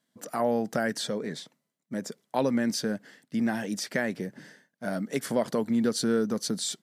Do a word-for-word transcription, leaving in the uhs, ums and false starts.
het altijd zo is. Met alle mensen die naar iets kijken. Um, ik verwacht ook niet dat ze, dat ze het